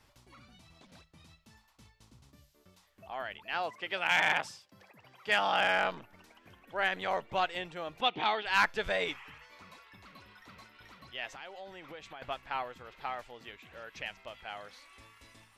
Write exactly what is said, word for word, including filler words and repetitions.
Alrighty, now let's kick his ass! Kill him! Ram your butt into him. Butt powers activate! Yes, I only wish my butt powers were as powerful as Yoshi, or Champ's butt powers.